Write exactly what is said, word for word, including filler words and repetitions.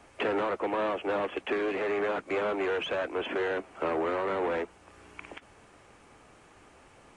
ten nautical miles in altitude, heading out beyond the Earth's atmosphere. Uh, we're on our way.